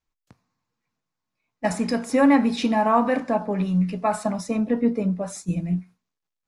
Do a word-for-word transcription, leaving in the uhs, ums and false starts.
La situazione avvicina Robert a Pauline che passano sempre più tempo assieme.